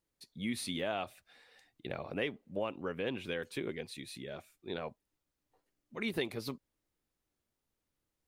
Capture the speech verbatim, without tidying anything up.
U C F, you know, and they want revenge there too against U C F. You know, what do you think? Because